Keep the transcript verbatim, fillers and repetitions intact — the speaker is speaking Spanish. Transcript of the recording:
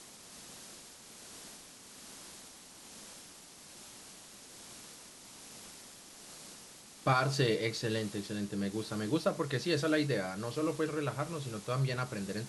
Parce, excelente, excelente, me gusta, me gusta porque sí, esa es la idea, no solo pues relajarnos, sino también aprender